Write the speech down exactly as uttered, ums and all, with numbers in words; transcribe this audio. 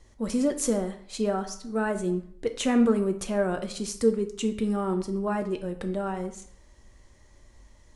"What is it, sir?" she asked, rising, but trembling with terror as she stood with drooping arms and widely opened eyes.